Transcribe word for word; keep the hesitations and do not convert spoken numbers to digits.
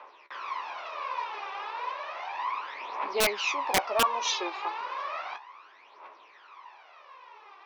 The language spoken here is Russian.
Я ищу программу шефа.